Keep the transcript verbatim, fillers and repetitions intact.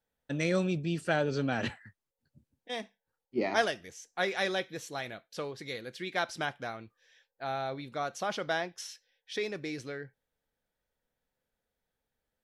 A Naomi B fan doesn't matter. Eh. Yeah. I like this. I, I like this lineup. So, sige, let's recap SmackDown. Uh, we've got Sasha Banks, Shayna Baszler,